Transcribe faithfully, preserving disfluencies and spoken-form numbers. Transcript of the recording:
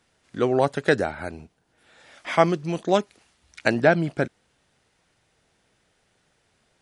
لوڵاتەکە داهەن. حامد موطلق ئەندامی پەر